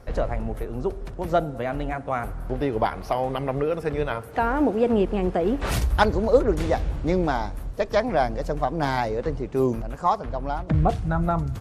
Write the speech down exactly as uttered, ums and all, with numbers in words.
sẽ trở thành một cái ứng dụng quốc dân về an ninh an toàn. Công ty của bạn sau năm năm nữa nó sẽ như thế nào? Có một doanh nghiệp ngàn tỷ. Anh cũng ước được như vậy, nhưng mà chắc chắn rằng cái sản phẩm này ở trên thị trường là nó khó thành công lắm. Mất năm năm